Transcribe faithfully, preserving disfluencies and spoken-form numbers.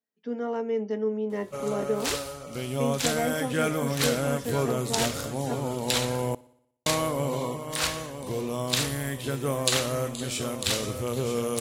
d'un element denominat claror que impedeix els processos de